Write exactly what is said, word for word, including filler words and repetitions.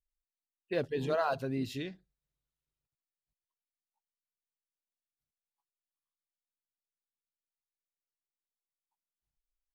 Sì, è peggiorata, dici?